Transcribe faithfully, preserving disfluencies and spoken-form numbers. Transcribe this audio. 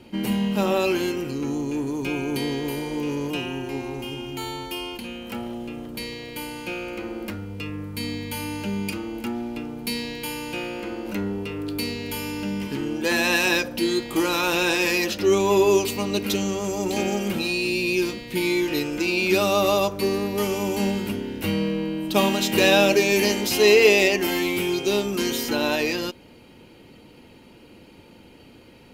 Hallelujah. And after Christ rose from the tomb, he appeared in the upper room. Thomas doubted and said, "Are you the Messiah?"